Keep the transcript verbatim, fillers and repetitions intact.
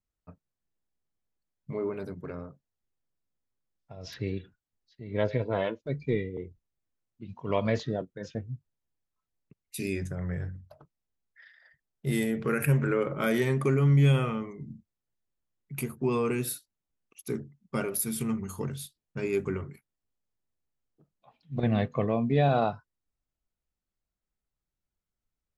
Muy buena temporada. Ah, sí, sí, gracias a él fue que vinculó a Messi al P S G. Sí, también. Y por ejemplo, allá en Colombia, ¿qué jugadores usted, para usted son los mejores ahí de Colombia? Bueno, de Colombia,